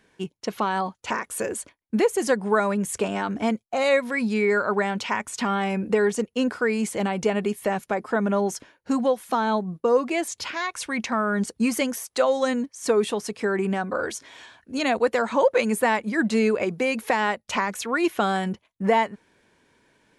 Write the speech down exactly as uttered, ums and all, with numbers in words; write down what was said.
to file taxes. This is a growing scam, and every year around tax time, there's an increase in identity theft by criminals who will file bogus tax returns using stolen Social Security numbers. You know, what they're hoping is that you're due a big fat tax refund that